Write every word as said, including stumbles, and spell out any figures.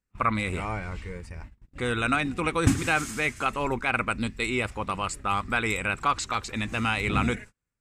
miehiä. Joo, joo, kyllä se. Kyllä, no en tuleeko yhtä mitä veikkaat Oulun Kärpät nyt I F K:ta vastaan välierät kaksi kaksi ennen tämän illan. Nyt